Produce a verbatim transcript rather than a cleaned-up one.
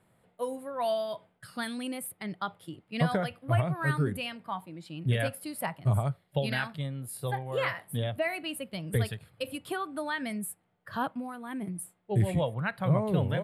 overall cleanliness and upkeep. You know, okay. like wipe uh-huh. around Agreed. the damn coffee machine. Yeah. It takes two seconds. Uh-huh. Fold you know? napkins, silverware. So, yeah, yeah, very basic things. Basic. Like if you killed the lemons, cut more lemons. Whoa, whoa, whoa! We're not talking oh, about killing lemons.